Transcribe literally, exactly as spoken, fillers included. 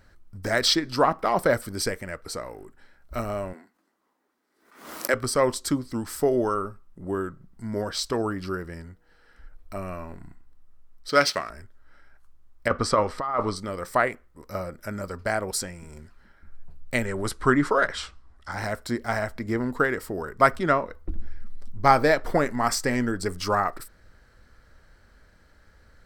that shit dropped off after the second episode. Um, episodes two through four were more story driven. Um, so that's fine. Episode five was another fight, uh, another battle scene, and it was pretty fresh. I have to, I have to give him credit for it. Like, you know, by that point, my standards have dropped.